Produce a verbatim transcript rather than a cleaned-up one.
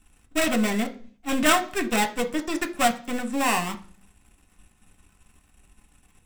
Wait a minute, and don't forget that this is a question of law.